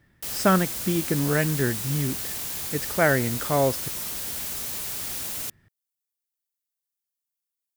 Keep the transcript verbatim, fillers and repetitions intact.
Sonic beacon rendered mute. Its clarion calls to